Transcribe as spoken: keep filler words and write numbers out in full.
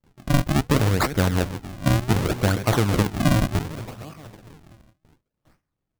Kaitaan asumisen